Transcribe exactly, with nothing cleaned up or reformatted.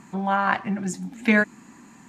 a lot, and it was very